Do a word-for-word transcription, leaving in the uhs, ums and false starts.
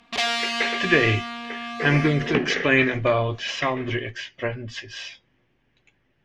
Today, I'm going to explain about sundry expenses.